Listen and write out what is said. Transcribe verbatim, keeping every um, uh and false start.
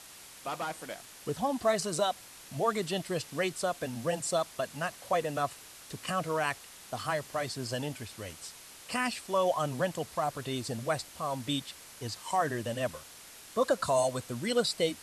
Bye-bye for now. With home prices up, mortgage interest rates up, and rents up, but not quite enough to counteract the higher prices and interest rates, cash flow on rental properties in West Palm Beach is harder than ever. Book a call with the Real Estate